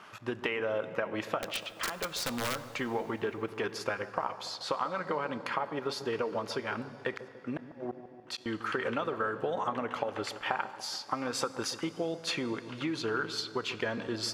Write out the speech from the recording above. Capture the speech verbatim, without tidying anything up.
the data that we fetched, kind of similar to what we did with get static props. So I'm going to go ahead and copy this data once again. It, to create another variable, I'm going to call this paths. I'm going to set this equal to users, which again is